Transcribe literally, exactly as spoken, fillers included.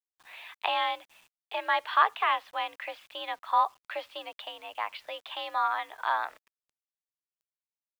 And in my podcast, when Christina call, Christina Koenig actually came on, um,